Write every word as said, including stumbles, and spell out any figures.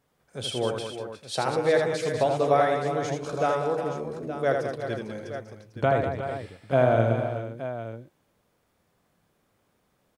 een soort samenwerkingsverbanden waarin onderzoek gedaan wordt? Hoe, hoe werkt dat op dit moment? Beide. Uh, uh,